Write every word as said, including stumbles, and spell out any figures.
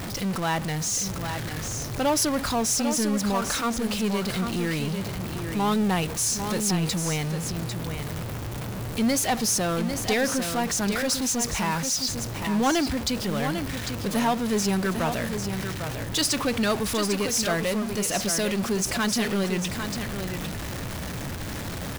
and gladness, and gladness. But also recalls seasons also recalls more complicated, seasons more and, complicated eerie, and eerie, long nights, long that, nights seem to win. that seem to win. In this episode, in this Derek episode, reflects on Derek Christmas's reflects past, on Christmas's past, and one in particular, one in particular with the help of his younger brother. His younger brother. Just a quick note before Just we get started, we this get episode started. includes this content related to content related